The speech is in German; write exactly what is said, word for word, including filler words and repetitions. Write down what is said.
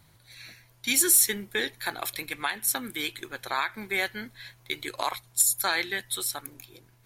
Dieses Sinnbild kann auf den gemeinsamen Weg übertragen werden, den die Ortsteile zusammengehen.